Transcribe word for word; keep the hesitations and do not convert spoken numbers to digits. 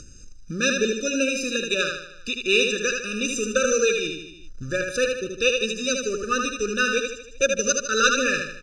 ਮੈਂ ਬਿਲਕੁਲ ਨਹੀਂ ਸੀ ਲੱਗਿਆ ਕਿ ਇਹ ਜਗ੍ਹਾ ਇੰਨੀ ਸੁੰਦਰ ਹੋਵੇਗੀ। ਵੈਬਸਾਈਟ ਉੱਤੇ ਇਸ ਦੀਆਂ ਫੋਟੋਆਂ ਦੀ ਤੁਲਨਾ ਵਿੱਚ ਇਹ ਬਹੁਤ ਅਲੱਗ ਹੈ।